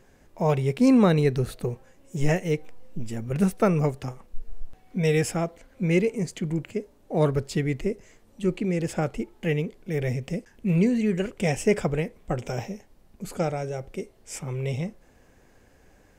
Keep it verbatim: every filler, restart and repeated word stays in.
और यकीन मानिए दोस्तों, यह एक ज़बरदस्त अनुभव था। मेरे साथ मेरे इंस्टीट्यूट के और बच्चे भी थे जो कि मेरे साथ ही ट्रेनिंग ले रहे थे। न्यूज़ रीडर कैसे खबरें पढ़ता है उसका राज आपके सामने है।